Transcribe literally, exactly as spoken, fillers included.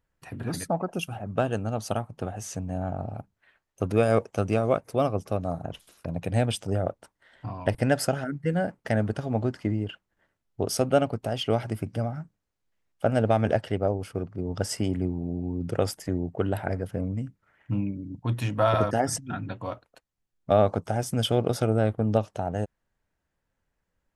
تحب الحاجات بص، ما دي؟ كنتش بحبها لان انا بصراحه كنت بحس انها تضييع تضييع وقت، وانا غلطان انا عارف يعني، لكن هي مش تضييع وقت. اه. لكنها بصراحه عندنا كانت بتاخد مجهود كبير، وقصاد ده انا كنت عايش لوحدي في الجامعه، فانا اللي بعمل اكلي بقى وشربي وغسيلي ودراستي وكل حاجه، فاهمني؟ مم، ما كنتش بقى فكنت حاسس إن- عندك وقت. اه كنت حاسس ان شغل الاسره ده هيكون ضغط عليا.